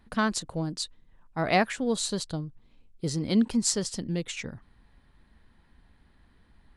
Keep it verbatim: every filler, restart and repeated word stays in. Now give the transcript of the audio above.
consequence, our actual system is an inconsistent mixture.